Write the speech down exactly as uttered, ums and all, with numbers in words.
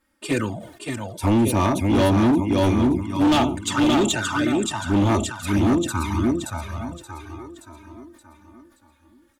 개로, 개로, 정사, 여무, 여무, 문학, 자유자, 자유자, 문학, 자유자, 자유자.